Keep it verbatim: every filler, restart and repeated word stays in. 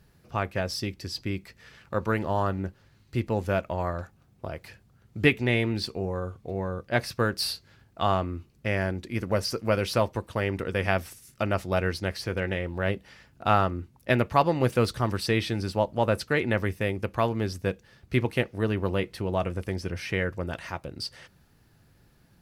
Podcasts seek to speak or bring on people that are like big names or or experts, um, and either whether self-proclaimed or they have enough letters next to their name, right? Um, and the problem with those conversations is, while, while that's great and everything, the problem is that people can't really relate to a lot of the things that are shared when that happens.